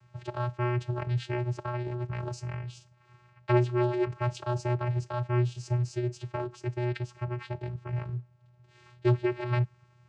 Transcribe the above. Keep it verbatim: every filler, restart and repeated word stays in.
to offer to let me share this audio with my listeners. I was really impressed also by his offers to send seeds to folks if they would just cover shipping for him. Thank you, God.